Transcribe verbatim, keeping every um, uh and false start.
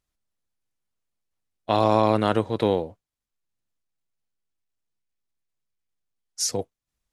あー、なるほど。そっ